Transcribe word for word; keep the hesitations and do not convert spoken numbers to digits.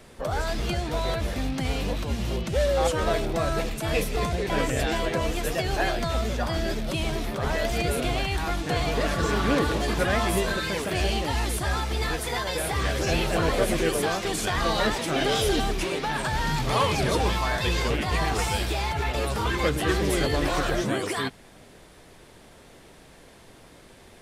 After like what? Oh,